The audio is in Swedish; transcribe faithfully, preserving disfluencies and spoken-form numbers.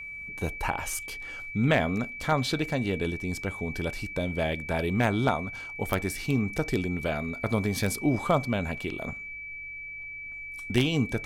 The Task. Men kanske det kan ge dig lite inspiration till att hitta en väg däremellan och faktiskt hinta till din vän att någonting känns oskönt med den här killen. Det är inte ett